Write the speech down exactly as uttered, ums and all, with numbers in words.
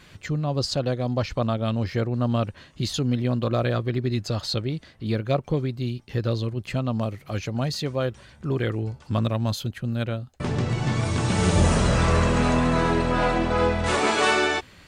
Չունը ավստրալիական պաշտպանական ուժերուն համար հիսուն միլիոն դոլարի ավելի պիտի ծախսվի երկար կովիդի հետազոտության համար այժմ այս եւ այլ լուրերու մանրամասնությունները